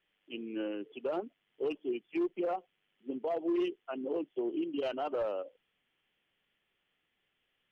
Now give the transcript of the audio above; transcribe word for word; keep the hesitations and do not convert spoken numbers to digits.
in uh, Sudan, also Ethiopia, Zimbabwe, and also India and other